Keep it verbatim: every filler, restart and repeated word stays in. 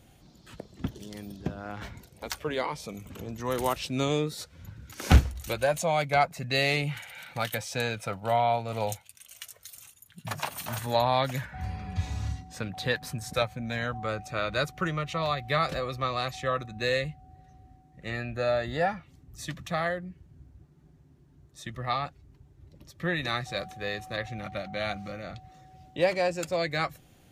And uh, that's pretty awesome. I enjoy watching those. But that's all I got today. Like I said, it's a raw little vlog. Some tips and stuff in there. But uh, that's pretty much all I got. That was my last yard of the day. And uh, yeah, super tired. Super hot. It's pretty nice out today. It's actually not that bad. But uh, yeah, guys, that's all I got.